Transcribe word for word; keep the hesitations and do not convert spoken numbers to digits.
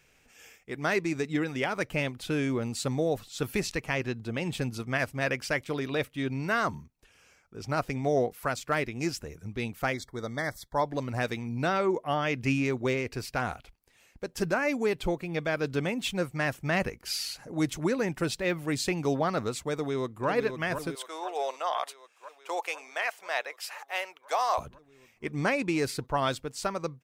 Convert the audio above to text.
It may be that you're in the other camp too, and some more sophisticated dimensions of mathematics actually left you numb. There's nothing more frustrating, is there, than being faced with a maths problem and having no idea where to start. But today we're talking about a dimension of mathematics which will interest every single one of us, whether we were great at maths at school or not. Talking mathematics and God. It may be a surprise, but some of the